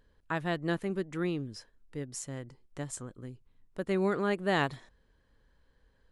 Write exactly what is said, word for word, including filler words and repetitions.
"I've had nothing but dreams," Bibbs said, desolately. "But they weren't like that."